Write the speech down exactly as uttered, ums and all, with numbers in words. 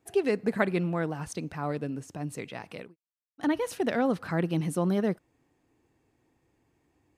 Let's give it the cardigan more lasting power than the Spencer jacket. And I guess for the Earl of Cardigan, his only other